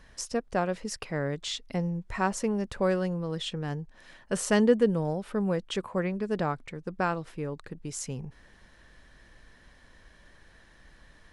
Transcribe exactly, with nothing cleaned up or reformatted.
stepped out of his carriage, and, passing the toiling militiamen, ascended the knoll from which, according to the doctor, the battlefield could be seen.